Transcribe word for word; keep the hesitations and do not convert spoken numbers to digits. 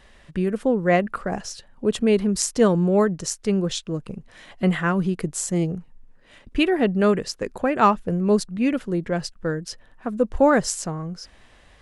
beautiful red crest, which made him still more distinguished looking, and how he could sing. Peter had noticed that quite often the most beautifully dressed birds have the poorest songs.